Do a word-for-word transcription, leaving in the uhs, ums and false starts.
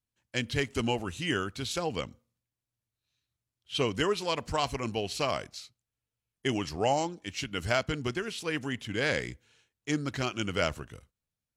and take them over here to sell them. So there was a lot of profit on both sides. It was wrong. It shouldn't have happened, but there is slavery today in the continent of Africa.